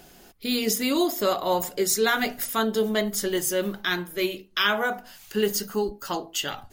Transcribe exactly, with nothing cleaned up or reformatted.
He is the author of Islamic Fundamentalism and the Arab Political Culture.